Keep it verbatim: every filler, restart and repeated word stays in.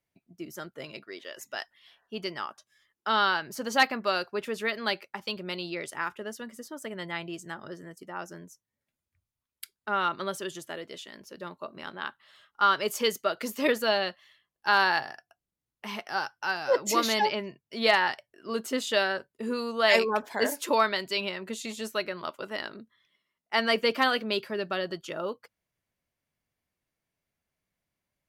do something egregious, but he did not. Um, so the second book, which was written like I think many years after this one, because this was like in the nineties and that was in the two thousands. Um, unless it was just that edition, so don't quote me on that. Um, it's his book because there's a, uh, a, a woman in yeah, Letitia, who like is tormenting him because she's just like in love with him, and like they kind of like make her the butt of the joke.